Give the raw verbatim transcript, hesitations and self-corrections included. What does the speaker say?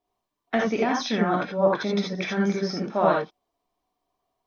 As the astronaut walked into the translucent pod,